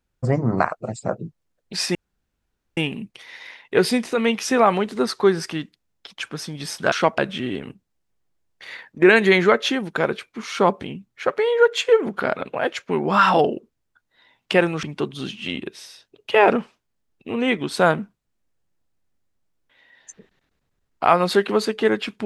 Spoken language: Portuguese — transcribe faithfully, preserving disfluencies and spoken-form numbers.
fazer nada, sabe? Sim. Eu sinto também que, sei lá, muitas das coisas que, que tipo assim, de cidade, shopping de grande é enjoativo, cara. Tipo, shopping. Shopping é enjoativo, cara. Não é tipo, uau, quero ir no shopping todos os dias. Não quero. Não ligo, sabe? A não ser que você queira, tipo,